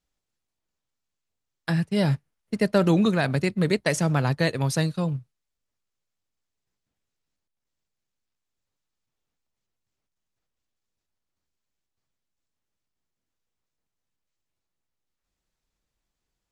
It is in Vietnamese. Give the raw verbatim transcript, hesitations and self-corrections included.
À thế à? Thế theo tao đúng ngược lại, mày thế mày biết tại sao mà lá cây lại màu xanh không?